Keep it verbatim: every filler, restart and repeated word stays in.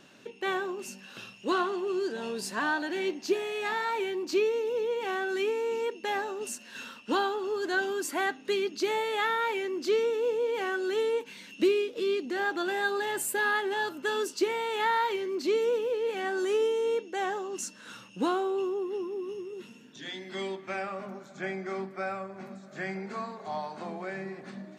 bells. Whoa, those holiday J I N G L E bells. Whoa, those happy J I N G L E B E L L S. I love those J I N G L E bells. Whoa. Jingle bells, jingle bells, jingle all the way.